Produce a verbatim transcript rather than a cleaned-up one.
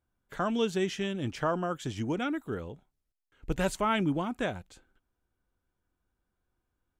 caramelization and char marks as you would on a grill, but that's fine. We want that.